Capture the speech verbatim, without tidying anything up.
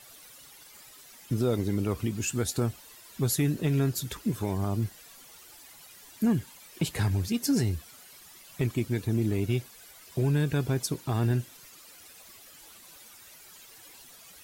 Sagen Sie mir doch, liebe Schwester, was Sie in England zu tun vorhaben. Nun, ich kam, um Sie zu sehen, entgegnete Milady, ohne dabei zu ahnen,